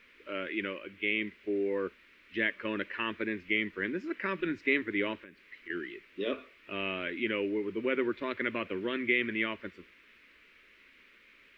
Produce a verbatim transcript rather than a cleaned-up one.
uh, you know, a game for Jack Coan, a confidence game for him. This is a confidence game for the offense, period. Yep. Uh, you know, with the whether we're talking about the run game and the offensive